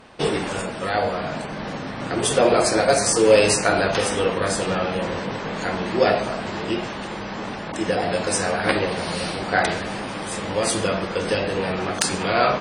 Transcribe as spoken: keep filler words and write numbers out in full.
Perawat. Kami sudah melaksanakan sesuai standar prosedur operasional yang kami buat, Pak. Jadi tidak ada kesalahan yang kami lakukan. Semua sudah bekerja dengan maksimal.